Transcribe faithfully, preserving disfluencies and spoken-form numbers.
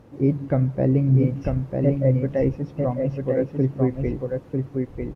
Eight compelling needs that advertises promise for a skill fulfilled.